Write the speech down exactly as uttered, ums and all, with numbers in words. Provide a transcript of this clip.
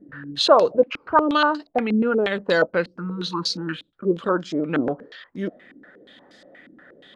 So the trauma, I mean, you and I are therapists, and those listeners who've heard you know, you